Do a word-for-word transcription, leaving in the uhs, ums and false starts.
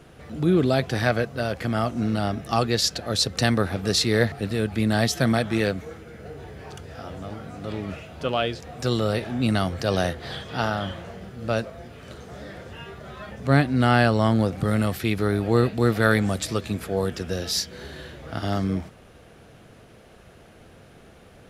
We would like to have it uh, come out in um, August or September of this year. It, it would be nice. There might be a, a little delays. Delay, you know, delay. Uh, but Brent and I, along with Bruno Fevery, we're we're very much looking forward to this. Um,